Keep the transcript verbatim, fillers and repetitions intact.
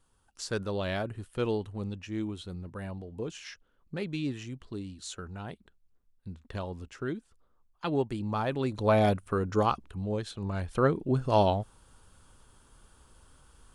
said the lad who fiddled when the Jew was in the bramble bush. "May be as you please, Sir Knight. And to tell the truth, I will be mightily glad for a drop to moisten my throat withal."